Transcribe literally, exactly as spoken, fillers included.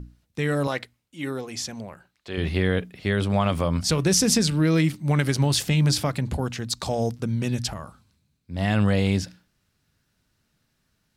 They are like eerily similar. Dude, here, here's one of them. So this is his really, one of his most famous fucking portraits called the Minotaur. Man Ray's